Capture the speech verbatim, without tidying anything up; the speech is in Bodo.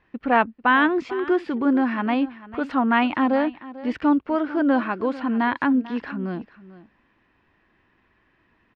फोरा बांसिन गोसो बोनो हानाय फोसावनाय आरो डिसकाउन्टफोर होनो हागौ सानना आं गिखाङो।